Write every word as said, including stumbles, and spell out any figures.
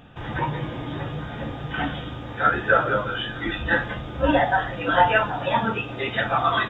Car les serveurs de chez Swift. Oui, à part que les braqueurs n'ont rien volé. Et qu'à part après.